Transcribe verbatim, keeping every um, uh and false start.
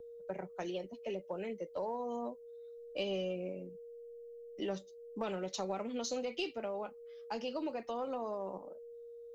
perros calientes que le ponen de todo. Eh, los, bueno, los chaguarmas no son de aquí, pero bueno, aquí como que todo lo,